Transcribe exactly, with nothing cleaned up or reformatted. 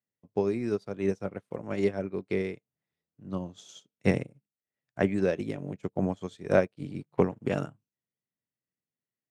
podido salir esa reforma y es algo que nos eh, ayudaría mucho como sociedad aquí colombiana.